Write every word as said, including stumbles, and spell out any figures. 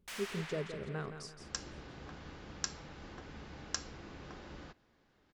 We can judge an amount.